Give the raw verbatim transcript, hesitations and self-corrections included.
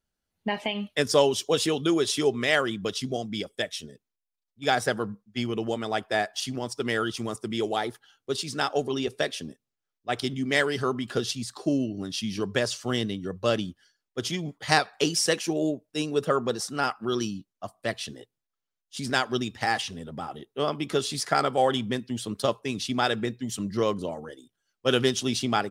Nothing. And so what she'll do is she'll marry, but she won't be affectionate. You guys ever be with a woman like that? She wants to marry, she wants to be a wife, but she's not overly affectionate. Like, and you marry her because she's cool and she's your best friend and your buddy, but you have asexual thing with her, but it's not really affectionate. She's not really passionate about it um, because she's kind of already been through some tough things. She might have been through some drugs already, but eventually she might have